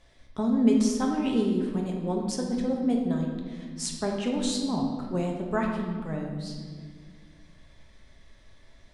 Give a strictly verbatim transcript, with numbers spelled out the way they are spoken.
On Midsummer Eve, when it wants a little of midnight, spread your smock where the bracken grows.